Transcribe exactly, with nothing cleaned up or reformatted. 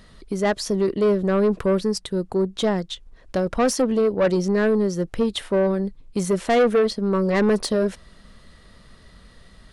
is absolutely of no importance to a good judge, though possibly what is known as the peach fawn is the favourite among amateur